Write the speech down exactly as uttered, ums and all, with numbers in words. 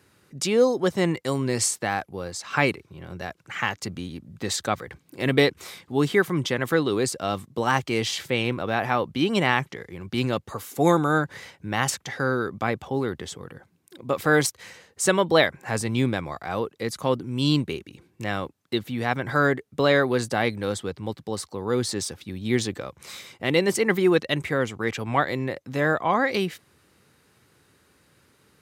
deal with an illness that was hiding, you know, that had to be discovered. In a bit, we'll hear from Jennifer Lewis of Black-ish fame about how being an actor, you know, being a performer, masked her bipolar disorder. But first, Selma Blair has a new memoir out. It's called Mean Baby. Now, if you haven't heard, Blair was diagnosed with multiple sclerosis a few years ago. And in this interview with N P R's Rachel Martin, there are a